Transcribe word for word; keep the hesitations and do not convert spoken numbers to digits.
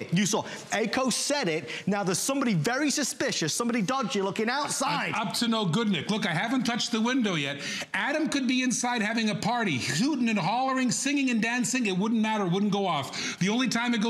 You saw A-Co said it. Now there's somebody very suspicious, somebody dodgy looking outside. I'm up to no good, Nick. Look, I haven't touched the window yet. Adam could be inside having a party, hooting and hollering, singing and dancing. It wouldn't matter, it wouldn't go off. The only time it goes